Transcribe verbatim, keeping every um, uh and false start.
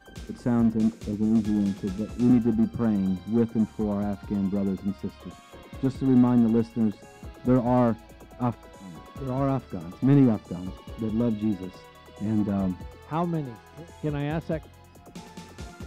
It sounds an, as an easy answer, but we need to be praying with and for our Afghan brothers and sisters. Just to remind the listeners, there are Af- there are Afghans, many Afghans that love Jesus. And um, how many? Can I ask that?